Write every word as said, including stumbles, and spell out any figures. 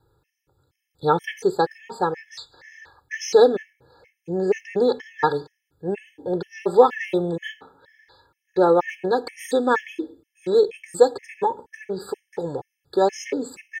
Bien, c'est ça, ça marche. Hachem nous a mis un mari. Nous, on doit avoir une mouna. On doit avoir une mouna que ce mari est exactement comme il faut pour moi. Que Hachem